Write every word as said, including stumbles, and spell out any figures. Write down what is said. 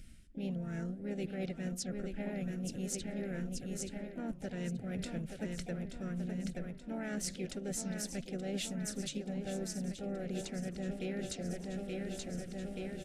Meanwhile, really great events are preparing in the Eastern Europe. Not that I am going to inflict them upon you, nor ask you to listen to speculations which even those in authority turn a deaf ear to.